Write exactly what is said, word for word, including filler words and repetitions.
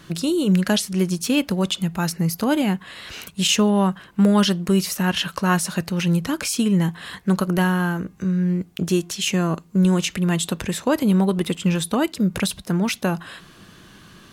И мне кажется, для детей это очень опасная история. Еще, может быть, в старших классах это уже не так сильно, но когда м, дети еще не очень понимают, что происходит, они могут быть очень жестокими, просто потому что